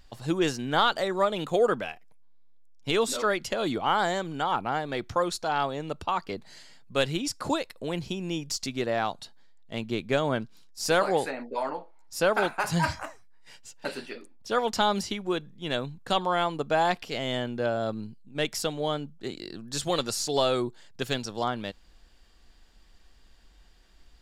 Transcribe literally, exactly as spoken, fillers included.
who is not a running quarterback. He'll nope. straight tell you, I am not. I am a pro style in the pocket. But he's quick when he needs to get out and get going. Several like Sam Darnold. Several That's a joke. Several times he would, you know, come around the back and um, make someone, just one of the slow defensive linemen,